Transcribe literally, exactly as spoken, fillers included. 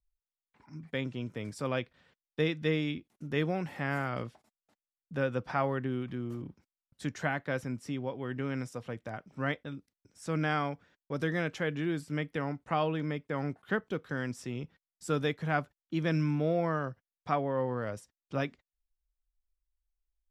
banking thing. So like they they they won't have the the power to to to track us and see what we're doing and stuff like that, right? And so now what they're going to try to do is make their own, probably make their own cryptocurrency, so they could have even more power over us. Like